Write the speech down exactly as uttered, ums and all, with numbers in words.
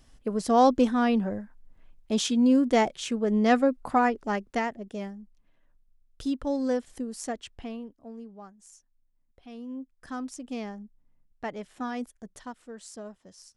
It was all behind her, and she knew that she would never cry like that again. People live through such pain only once. Pain comes again, but it finds a tougher surface.